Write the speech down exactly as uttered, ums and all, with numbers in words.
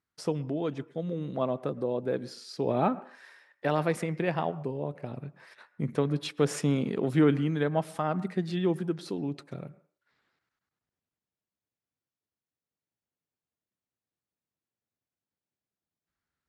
São boa de como uma nota dó deve soar, ela vai sempre errar o dó, cara. Então, do tipo assim, o violino ele é uma fábrica de ouvido absoluto, cara.